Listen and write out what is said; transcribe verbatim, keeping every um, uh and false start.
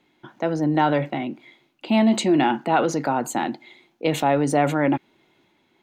That was another thing. Can of tuna, that was a godsend. If I was ever in a